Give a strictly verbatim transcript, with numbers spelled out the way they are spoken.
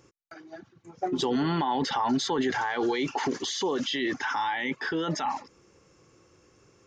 绒毛长硕苣苔为苦苣苔科长